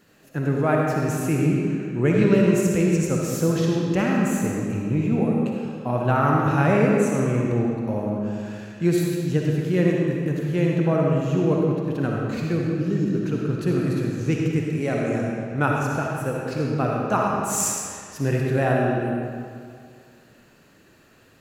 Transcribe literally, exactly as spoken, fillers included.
and the right to the city, regulating spaces of social dancing in New York av Lam Hyatt, som är en bok om just gentrifiering, gentrifiering inte bara om New York utan även klubbliv och klubbkultur. Just hur viktigt det är med mötesplatser och klubbar och dans som en rituell